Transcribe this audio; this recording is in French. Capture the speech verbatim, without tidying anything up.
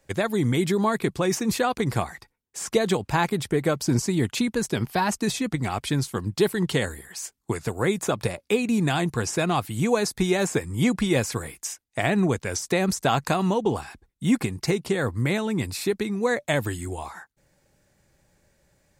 with every major marketplace and shopping cart. Schedule package pickups and see your cheapest and fastest shipping options from different carriers, with rates up to eighty-nine percent off U S P S and U P S rates. And with the Stamps dot com mobile app, you can take care of mailing and shipping wherever you are.